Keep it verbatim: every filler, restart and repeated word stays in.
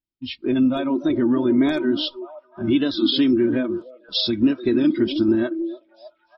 and I don't think it really matters. He doesn't seem to have significant interest in that.